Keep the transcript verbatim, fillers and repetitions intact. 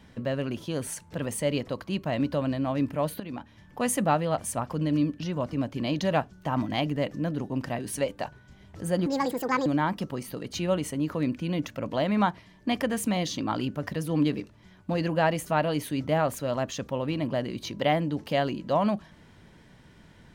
Beverly Hills, prve serije tog tipa emitovane na ovim prostorima, koja se bavila svakodnevnim životima tinejdžera tamo negde na drugom kraju sveta. Zaljubljivali smo se u glavne junake, poistovećivali sa njihovim tinejdž problemima, nekada smešnim, ali ipak razumljivim. Moji drugari stvarali su ideal svoje lepše polovine gledajući Brendu, Kelly i Donu,